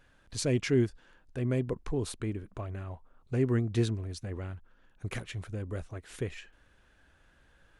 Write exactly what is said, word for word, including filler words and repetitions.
To say truth, they made but poor speed of it by now, labouring dismally as they ran, and catching for their breath like fish.